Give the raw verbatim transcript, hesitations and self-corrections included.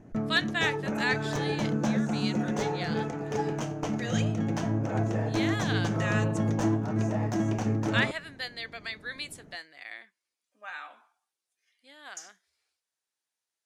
Fun fact, that's actually near me in Virginia. Really? Yeah. That's cool. I haven't been there, but my roommates have been there. Wow. Yeah.